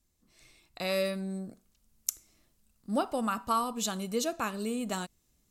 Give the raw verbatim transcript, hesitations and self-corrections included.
Euh, moi, pour ma part, j'en ai déjà parlé dans